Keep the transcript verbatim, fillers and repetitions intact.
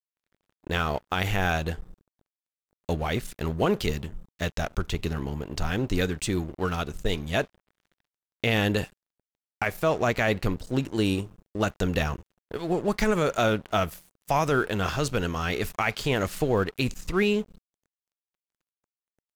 Now, I had a wife and one kid at that particular moment in time. The other two were not a thing yet. And I felt like I had completely let them down. What, what kind of a, a, a father and a husband am I if I can't afford a three